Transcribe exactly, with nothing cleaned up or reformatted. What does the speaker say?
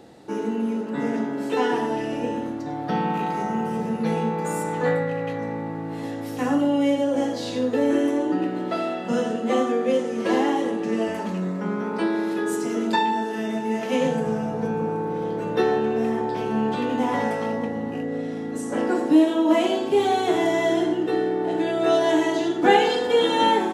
Been awakened.